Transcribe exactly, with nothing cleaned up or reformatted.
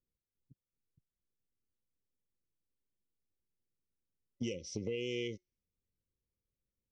Yes, very